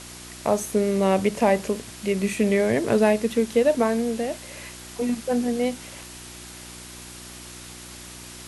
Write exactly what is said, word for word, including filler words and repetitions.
aslında bir title diye düşünüyorum. Özellikle Türkiye'de ben de. O yüzden hani